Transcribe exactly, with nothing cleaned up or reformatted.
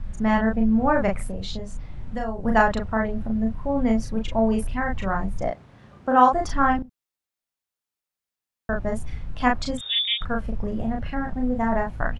matter been more vexatious, though without departing from the coolness which always characterized it, but all the time purpose kept his perfectly and apparently without effort.